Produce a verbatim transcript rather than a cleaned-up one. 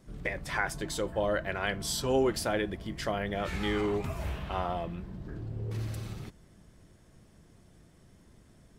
fantastic so far, and I am so excited to keep trying out new um,